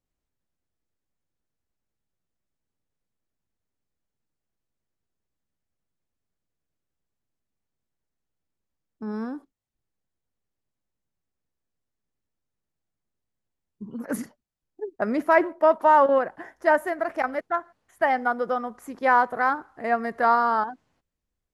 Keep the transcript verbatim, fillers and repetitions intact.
Mm? Mi fai un po' paura. Cioè, sembra che a metà stai andando da uno psichiatra e a metà...